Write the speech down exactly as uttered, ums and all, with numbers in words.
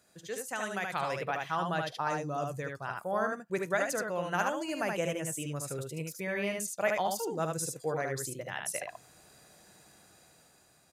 was just telling my colleague about how much I love their platform. With Red Circle, not only am I getting a seamless hosting experience, but I also love the support I receive in ad sale.